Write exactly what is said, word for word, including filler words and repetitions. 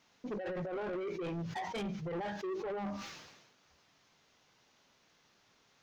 dare il valore dei beni ai sensi dell'articolo